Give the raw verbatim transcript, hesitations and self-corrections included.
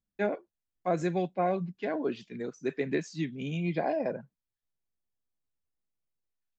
fazer voltar do que é hoje, entendeu? Se dependesse de mim, já era.